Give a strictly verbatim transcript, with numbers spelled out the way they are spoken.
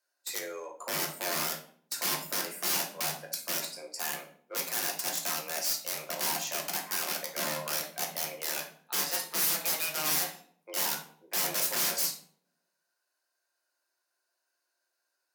to core four, twelve thirty-five left, it's first and ten. We kind of touched on this in the last show, but I kind of want to go over it again here. Oh, is this Bruno getting alive? Yeah, Ben this was.